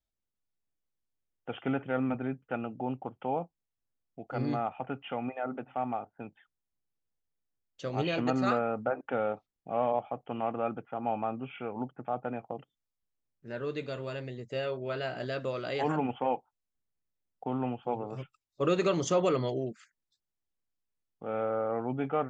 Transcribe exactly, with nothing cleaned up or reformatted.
تشكيلة ريال مدريد كان الجون كورتوا، امم. وكان حاطط تشاوميني قلب دفاع مع اسينسيو. على تشاوميني قلب الشمال دفاع. آه، باك اه آه، حطه النهارده قلب دفاع، ما هو ما عندوش قلوب دفاع تانية خالص. لا روديجر ولا ميليتاو ولا ألابا ولا اي كله حد. مصاب، كله مصاب يا باشا. روديجر مصاب ولا موقوف؟ آه روديجر